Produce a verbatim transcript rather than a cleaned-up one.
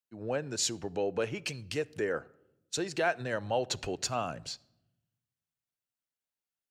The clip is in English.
win the Super Bowl, but he can get there. So he's gotten there multiple times.